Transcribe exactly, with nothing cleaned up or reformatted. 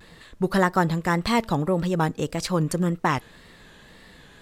บุคลากรทางการแพทย์ของโรงพยาบาลเอกชนจำนวนแปด